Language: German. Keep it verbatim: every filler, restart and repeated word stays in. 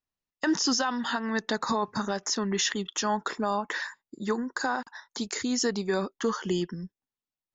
Im Zusammenhang mit der Kooperation beschrieb Jean-Claude Juncker die Krise, die wir durchleben.